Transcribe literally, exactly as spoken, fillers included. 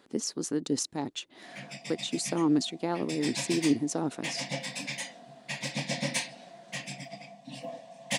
This was the dispatch which you saw Mister Galloway receive in his office.